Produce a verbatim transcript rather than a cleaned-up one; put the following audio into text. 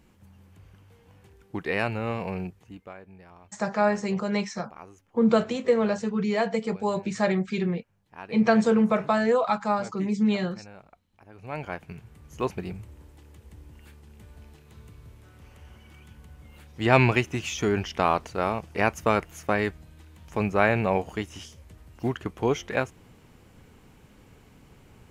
Gut, er, ne, und die beiden, ja, Esta cabeza haben noch inconexa. Junto a ti Basisprobleme, tengo la seguridad de que puedo wollen, pisar en firme. ja, den En tan solo un Gefängnis sehen. parpadeo acabas Aber con mis Pete kann miedos. keine Attackers angreifen. Was ist los mit ihm? Wir haben einen richtig schönen Start, ja. Er hat zwar zwei von seinen auch richtig gut gepusht erst.